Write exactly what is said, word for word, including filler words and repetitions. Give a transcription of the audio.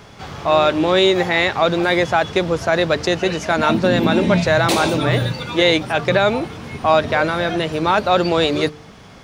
और मोइन हैं और उनके साथ के बहुत सारे बच्चे थे जिसका नाम तो नहीं मालूम पर चेहरा मालूम है। ये अकरम और क्या नाम है अपने हिमात और मोइन, ये